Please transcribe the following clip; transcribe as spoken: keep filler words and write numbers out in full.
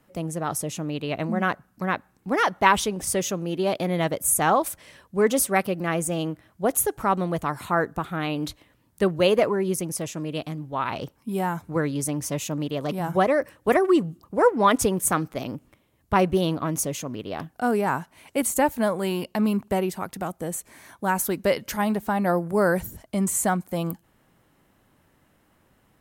things about social media. And we're not, we're not, we're not bashing social media in and of itself. We're just recognizing what's the problem with our heart behind the way that we're using social media and why yeah. we're using social media. Like yeah. what are, what are we, we're wanting something by being on social media. Oh yeah. It's definitely, I mean, Betty talked about this last week, but trying to find our worth in something